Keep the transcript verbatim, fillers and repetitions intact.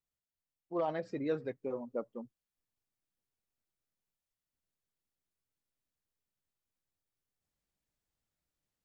पुराने सीरियल्स देखते हो मतलब तुम?